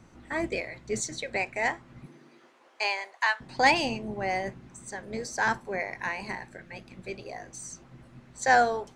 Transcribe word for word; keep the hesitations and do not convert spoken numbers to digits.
Hi there, this is Rebecca, and I'm playing with some new software I have for making videos. So